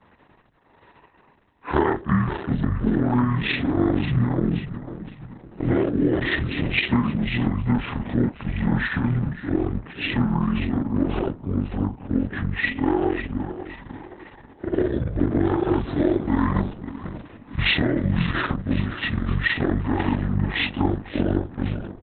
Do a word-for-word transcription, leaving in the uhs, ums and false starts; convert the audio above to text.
Happy for the boys, uh, you know, uh, Washington State was in a difficult position, uh, considering that what happened with their coaching staff. Uh, but I, I thought they, he saw a leadership on the team, saw a guy who stepped up and